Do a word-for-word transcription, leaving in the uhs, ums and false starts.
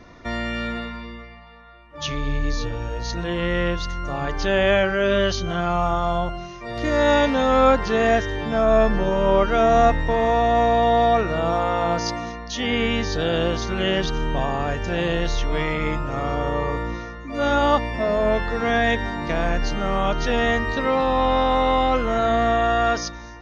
Jesus lives, thy terrors now can no death no more appall us. Jesus lives, by this we know. Thou, O grave, canst not enthrall us.